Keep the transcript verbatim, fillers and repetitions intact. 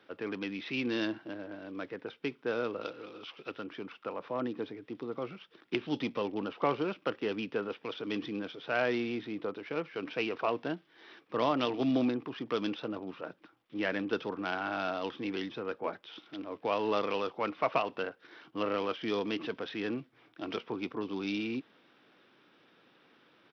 la telemedicina, eh, en aquest aspecte, les atencions telefòniques, aquest tipus de coses. És útil per algunes coses, perquè evita desplaçaments innecessaris i tot això, això ens feia falta, però en algun moment possiblement s'han abusat. I ara hem de tornar als nivells adequats, en el qual la, quan fa falta la relació metge-pacient doncs es pugui produir